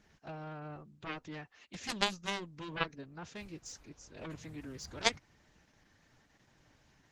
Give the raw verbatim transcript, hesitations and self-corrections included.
Uh, but yeah, if you lose the bivouac, then nothing. It's it's everything you do is correct.